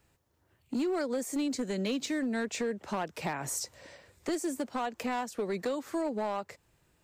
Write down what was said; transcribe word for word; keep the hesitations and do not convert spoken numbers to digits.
You are listening to the Nature Nurtured podcast. This is the podcast where we go for a walk